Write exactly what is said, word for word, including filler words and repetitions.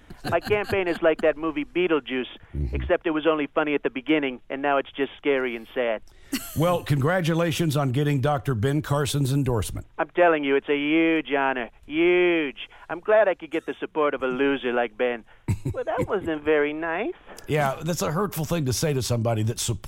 My campaign is like that movie Beetlejuice, mm-hmm. except it was only funny at the beginning, and now it's just scary and sad. Well, congratulations on getting Doctor Ben Carson's endorsement. I'm telling you, it's a huge honor. Huge. I'm glad I could get the support of a loser like Ben. Well, that wasn't very nice. Yeah, that's a hurtful thing to say to somebody that supports